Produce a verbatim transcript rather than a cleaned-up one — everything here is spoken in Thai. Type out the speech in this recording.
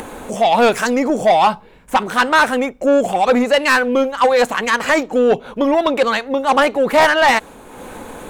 ขอเหอะครั้งนี้กูขอสำคัญมากครั้งนี้กูขอไปพรีเซนต์งานมึงเอาเอกสารงานให้กูมึงรู้ว่ามึงเก็บตรงไหนมึงเอามาให้กูแค่นั้นแหละ